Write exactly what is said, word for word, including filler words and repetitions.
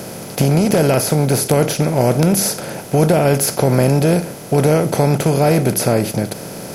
Die Niederlassung des Deutschen Ordens wurde als Kommende oder Komturei bezeichnet.